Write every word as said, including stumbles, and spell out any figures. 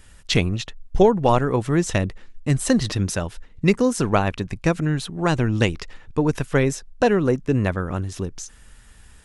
changed, poured water over his head, and scented himself, Nicholas arrived at the governor's rather late, but with the phrase "better late than never" on his lips.